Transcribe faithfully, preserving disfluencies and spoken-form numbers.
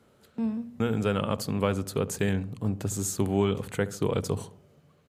mhm. ne, in seiner Art und Weise zu erzählen. Und das ist sowohl auf Tracks so als auch